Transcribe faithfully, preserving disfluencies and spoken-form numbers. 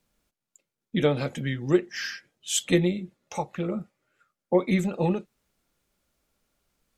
You don't have to be rich, skinny, popular, or even own a